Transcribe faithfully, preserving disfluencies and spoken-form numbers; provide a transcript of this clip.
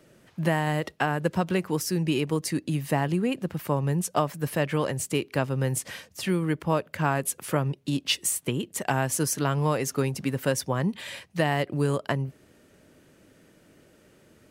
that uh, the public will soon be able to evaluate the performance of the federal and state governments through report cards from each state. Uh, so Selangor is going to be the first one that will unveil